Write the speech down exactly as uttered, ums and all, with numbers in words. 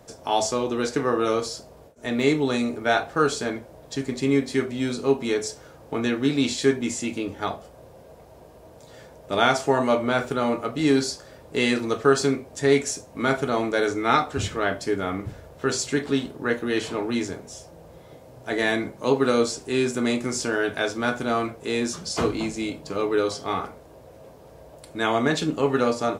Also, the risk of overdose, enabling that person to continue to abuse opiates when they really should be seeking help. The last form of methadone abuse is when the person takes methadone that is not prescribed to them for strictly recreational reasons. Again, overdose is the main concern, as methadone is so easy to overdose on. Now, I mentioned overdose on